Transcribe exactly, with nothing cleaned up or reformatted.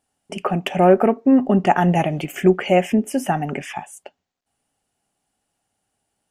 Die Kontrollgruppen, unter anderem die Flughäfen, zusammengefasst.